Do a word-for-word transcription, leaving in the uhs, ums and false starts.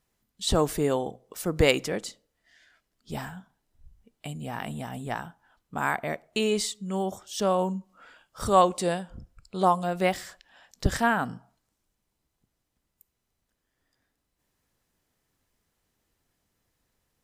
zoveel verbeterd. Ja, en ja, en ja, en ja. Maar er is nog zo'n grote, lange weg te gaan.